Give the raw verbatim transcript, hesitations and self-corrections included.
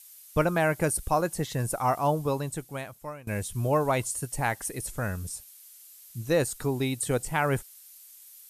But America's politicians are unwilling to grant foreigners more rights to tax its firms. This could lead to a tariff